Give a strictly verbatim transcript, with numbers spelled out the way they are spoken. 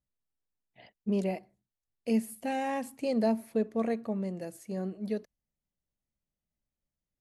Mira, estas tiendas fue por recomendación. Yo